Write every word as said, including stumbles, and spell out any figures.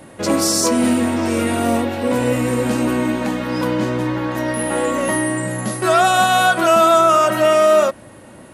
to sing your praise.